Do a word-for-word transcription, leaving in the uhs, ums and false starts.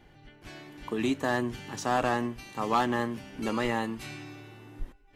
kulitan, asaran, tawanan, damayan,